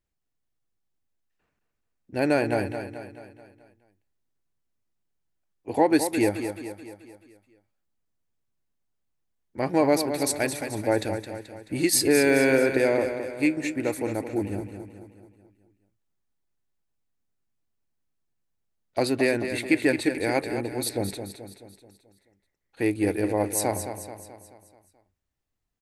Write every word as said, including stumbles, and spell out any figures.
Nein, nein, nein, nein, nein, nein, nein, nein. Robespierre. Machen wir was mit was Einfachem weiter. Wie hieß äh, der Gegenspieler von Napoleon? Also der, ich gebe dir einen Tipp, er hat in Russland regiert, er war Zar.